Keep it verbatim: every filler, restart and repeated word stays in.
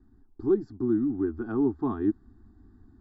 Place blue with L five.